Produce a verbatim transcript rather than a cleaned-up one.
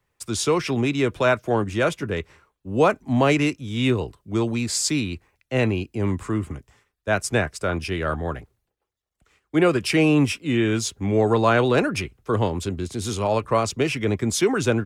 the social media platforms yesterday. What might it yield? Will we see any improvement? That's next on J R Morning. We know that change is more reliable energy for homes and businesses all across Michigan, and consumers' energy